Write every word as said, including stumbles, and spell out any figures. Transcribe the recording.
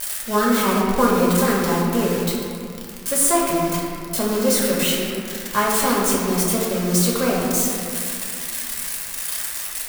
One had a poignant Van Dyke beard. The second, from the description, I fancied must have been Mister Gray's.